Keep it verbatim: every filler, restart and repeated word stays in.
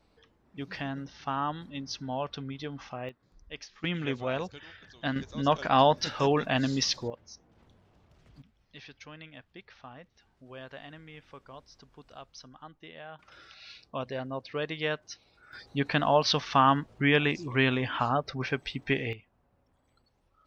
you can farm in small to medium fight extremely well and knock out whole enemy squads. If you're joining a big fight where the enemy forgot to put up some anti-air or they are not ready yet, you can also farm really really hard with a P P A.